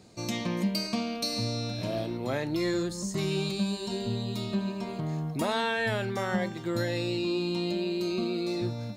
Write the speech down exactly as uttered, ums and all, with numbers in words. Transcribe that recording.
And when you see my unmarked grave,